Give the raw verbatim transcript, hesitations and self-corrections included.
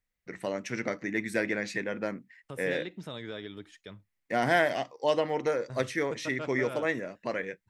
falan, çocuk aklıyla güzel gelen şeylerden. E, Kasiyerlik mi sana güzel geliyordu küçükken? Ya he, o adam orada açıyor şeyi, koyuyor falan ya, parayı.